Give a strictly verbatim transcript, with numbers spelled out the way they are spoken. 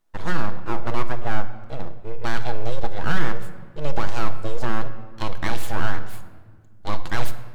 at home, or whenever you're, you know, not in need of your arms, you need to have these on and ice your arms. Like ice